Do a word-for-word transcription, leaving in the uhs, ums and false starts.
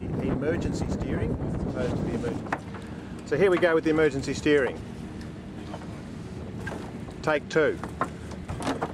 The emergency steering as opposed to the emergency. So here we go with the emergency steering. Take two.